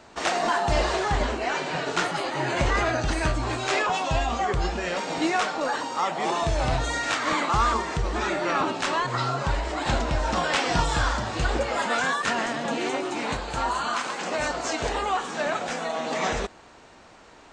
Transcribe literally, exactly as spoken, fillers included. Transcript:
미역국. 아, 미역국. 아, 제가 집 보러 왔어요.